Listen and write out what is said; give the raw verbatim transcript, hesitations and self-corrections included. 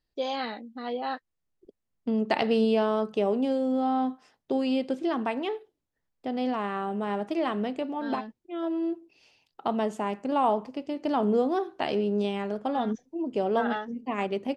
Yeah, hay á. Ừm, tại vì, ờ, kiểu như, ơ, tui tui thích làm bánh á, cho nên là mà mà thích làm mấy cái món bánh, Ờ. ưm, ờ, mà xài cái lò cái cái cái cái lò nướng á, tại vì nhà là có lò Ừm. nướng mà, kiểu, lâu Ờ, ngày ờ. không xài thì thấy